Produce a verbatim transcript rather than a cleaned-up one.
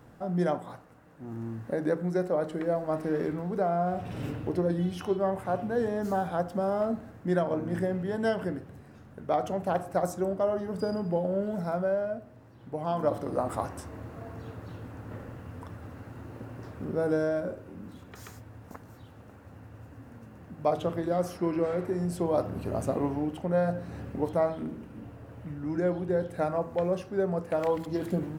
من میرم خط. یعنی پانزده تا بچه‌ای هم منطقه ایران بودن. اتوبک هیچ کدوم خط نه، من حتما میرم حالا میخوام بیه نمیخوام. بچه‌ها هم تحت تاثیر اون قرار گرفتن و با اون همه با هم رفته بودن خط. ولی بچه‌ها خیلی از شجاعت این صحبت میکنن. اصلا رو رودخونه گفتن لوله بوده، تناب بالاش بوده، ما تناب میگرفتیم